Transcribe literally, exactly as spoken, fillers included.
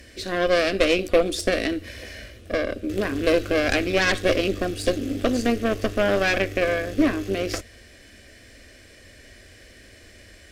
Ze hadden en bijeenkomsten en uh, nou, leuke eindejaarsbijeenkomsten. Dat is denk ik wel toch wel waar ik uh, ja, het meest